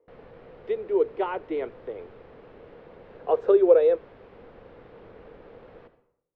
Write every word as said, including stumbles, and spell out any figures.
Didn't do a goddamn thing. I'll tell you what I am.